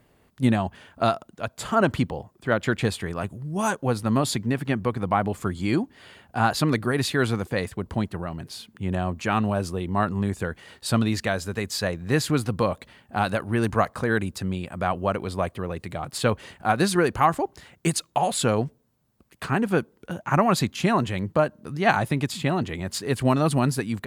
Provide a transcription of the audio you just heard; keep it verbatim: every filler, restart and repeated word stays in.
You know, uh, a ton of people throughout church history, like, what was the most significant book of the Bible for you? Uh, some of the greatest heroes of the faith would point to Romans, you know, John Wesley, Martin Luther, some of these guys that they'd say, this was the book uh, that really brought clarity to me about what it was like to relate to God. So uh, this is really powerful. It's also kind of a, I don't want to say challenging, but yeah, I think it's challenging. It's it's one of those ones that you've